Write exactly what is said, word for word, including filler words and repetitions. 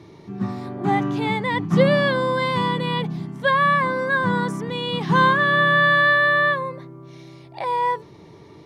What can I do when it follows me home?